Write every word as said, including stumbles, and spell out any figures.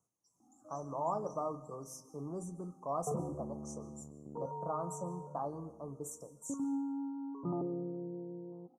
I'm all about those invisible cosmic connections that transcend time and distance.